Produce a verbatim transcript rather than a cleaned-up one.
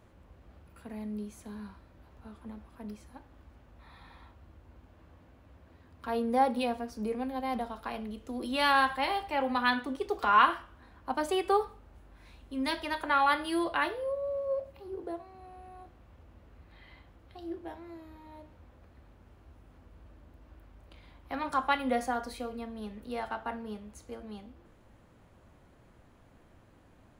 Keren Disa. Apa kenapa Kak Disa? Kak Indah di Efek Sudirman katanya ada K K N gitu. Iya, kayak kayak rumah hantu gitu kah? Apa sih itu? Indah, kita kenalan yuk. Ayo, ayo banget. Ayo banget. Emang kapan Indah satu show-nya Min? Iya, kapan Min? Spill Min.